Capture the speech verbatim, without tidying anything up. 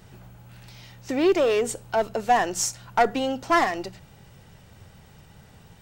Three days of events are being planned